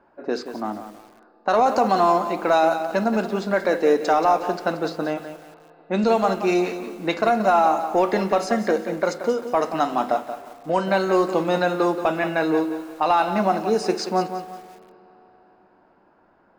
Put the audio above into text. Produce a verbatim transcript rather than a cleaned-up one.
చేసుకున్నాను. తర్వాత మనం ఇక్కడ కింద మీరు చూసినట్టయితే చాలా ఆప్షన్స్ కనిపిస్తున్నాయి. ఇందులో మనకి నికరంగా ఫోర్టీన్ పర్సెంట్ ఇంట్రెస్ట్ పడుతుంది అనమాట. మూడు నెలలు, తొమ్మిది నెలలు, పన్నెండు నెలలు అలా అన్నీ మనకి సిక్స్ మంత్